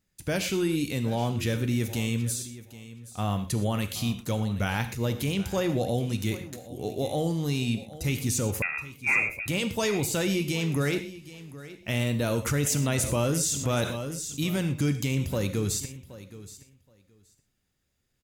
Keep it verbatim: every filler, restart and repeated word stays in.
especially in longevity of games, um, to want to keep going back. Like, gameplay will only get will only take you so far. Gameplay will sell you a game great, and uh, it'll create some nice buzz, but even good gameplay goes